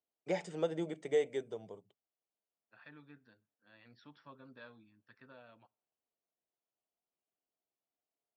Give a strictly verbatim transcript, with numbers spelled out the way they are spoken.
نجحت في المادة دي وجِبت جيد جدًا برضه. ده حلو جدًا، آآ يعني صُدفة جامدة أوي، أنت كده م